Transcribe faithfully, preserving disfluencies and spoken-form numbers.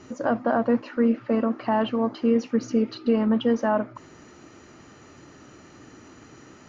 Of the other three fatal casualties received damages out of